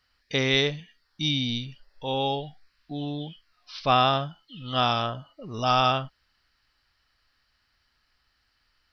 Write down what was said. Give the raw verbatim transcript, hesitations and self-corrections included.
e, i, o, u, fa, nga, la.